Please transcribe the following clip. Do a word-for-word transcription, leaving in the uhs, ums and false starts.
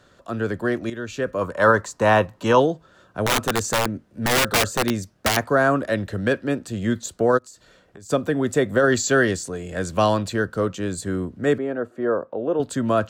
Under the great leadership of Eric's dad, Gil, I wanted to say Mayor Garcetti's background and commitment to youth sports is something we take very seriously as volunteer coaches who maybe interfere a little too much